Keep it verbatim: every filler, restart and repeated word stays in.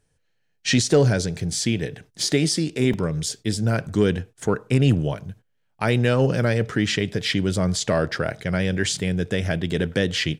She still hasn't conceded. Stacey Abrams is not good for anyone. I know and I appreciate that she was on Star Trek, and I understand that they had to get a bedsheet